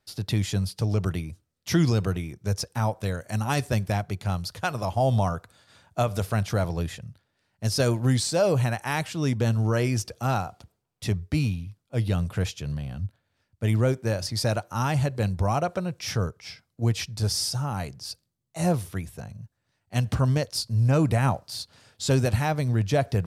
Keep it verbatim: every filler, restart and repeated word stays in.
institutions to liberty, true liberty that's out there. And I think that becomes kind of the hallmark of the French Revolution. And so Rousseau had actually been raised up to be a young Christian man. But he wrote this. He said, I had been brought up in a church which decides everything and permits no doubts, so that having rejected